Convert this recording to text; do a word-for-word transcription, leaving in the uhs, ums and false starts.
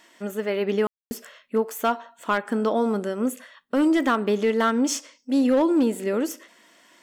verebiliyor muyuz? Yoksa farkında olmadığımız, önceden belirlenmiş bir yol mu izliyoruz?